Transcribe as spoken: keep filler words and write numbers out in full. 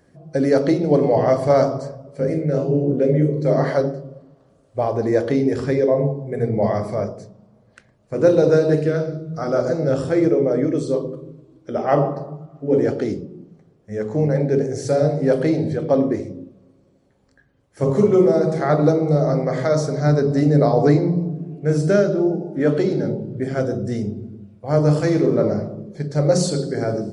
اليقين والمعافاة، فإنه لم يؤت أحد بعد اليقين خيرا من المعافاة. فدل ذلك على أن خير ما يرزق العبد هو اليقين، يكون عند الإنسان يقين في قلبه. فكل ما تعلمنا عن محاسن هذا الدين العظيم نزداد يقينا بهذا الدين، وهذا خير لنا في التمسك بهذا الدين.